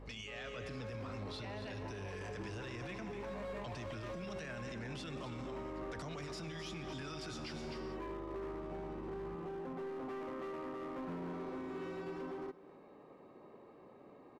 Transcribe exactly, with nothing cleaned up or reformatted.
Ja, og det, men det er mange år siden, at, øh, at vi havde det. Jeg ved ikke, om, om det er blevet umoderne i mellemtiden, om der kommer helt sådan en ny sådan ledelses...